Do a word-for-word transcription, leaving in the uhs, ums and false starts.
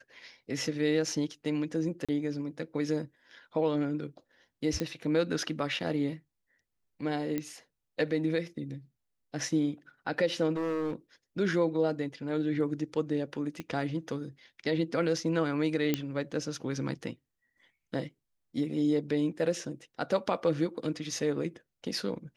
E você vê, assim, que tem muitas intrigas, muita coisa rolando. E aí você fica, meu Deus, que baixaria. Mas é bem divertido. Assim, a questão do, do jogo lá dentro, né? Do jogo de poder, a politicagem toda. Porque a gente olha assim, não, é uma igreja, não vai ter essas coisas, mas tem, né? E, e é bem interessante. Até o Papa viu antes de ser eleito. Quem soube?